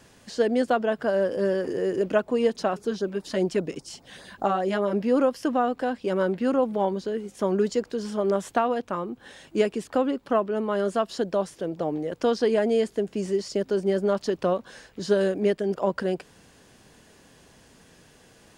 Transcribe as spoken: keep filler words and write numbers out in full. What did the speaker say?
że mi zabraka, brakuje czasu, żeby wszędzie być. Ja mam biuro w Suwałkach, ja mam biuro w Łomży, są ludzie, którzy są na stałe tam i jakikolwiek problem mają zawsze dostęp do mnie. To, że ja nie jestem fizycznie, to nie znaczy to, że mnie ten okręg